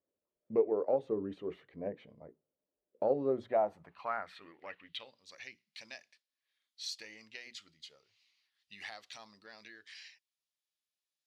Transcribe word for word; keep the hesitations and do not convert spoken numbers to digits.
but we're also a resource for connection. Like all of those guys at the class, so like we told them, it was like, hey, connect, stay engaged with each other. You have common ground here.